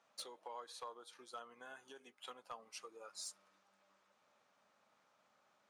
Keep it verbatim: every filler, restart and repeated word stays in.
تو پاهاش ثابت رو زمینه، یه لیپتون تموم شده است.